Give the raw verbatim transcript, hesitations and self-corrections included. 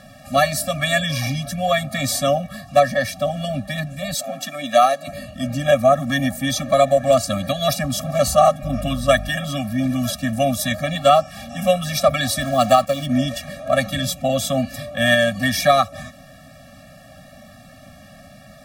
Mas também é legítimo a intenção da gestão não ter descontinuidade e de levar o benefício para a população. Então nós temos conversado com todos aqueles, ouvindo os que vão ser candidatos, e vamos estabelecer uma data limite para que eles possam é, deixar